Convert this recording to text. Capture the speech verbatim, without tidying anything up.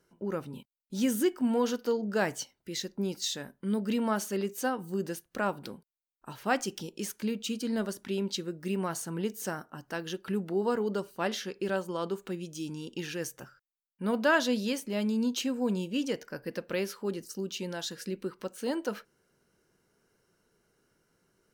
уровне. «Язык может лгать», – пишет Ницше, – «но гримаса лица выдаст правду». А фатики исключительно восприимчивы к гримасам лица, а также к любого рода фальши и разладу в поведении и жестах. Но даже если они ничего не видят, как это происходит в случае наших слепых пациентов,